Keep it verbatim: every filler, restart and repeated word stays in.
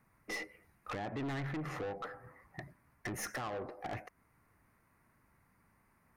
grabbed a knife and fork and scowled at